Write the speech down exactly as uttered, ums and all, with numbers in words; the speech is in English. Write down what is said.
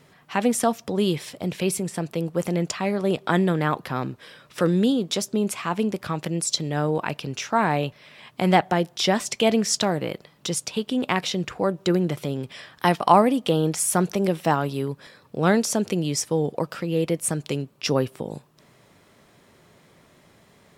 Having self-belief and facing something with an entirely unknown outcome, for me, just means having the confidence to know I can try, and that by just getting started, just taking action toward doing the thing, I've already gained something of value, learned something useful, or created something joyful.